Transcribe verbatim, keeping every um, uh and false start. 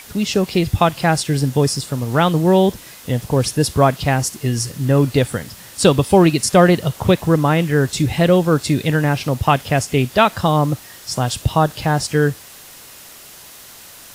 We showcase podcasters and voices from around the world, and of course, this broadcast is no different. So before we get started, a quick reminder to head over to international podcast day dot com slash podcaster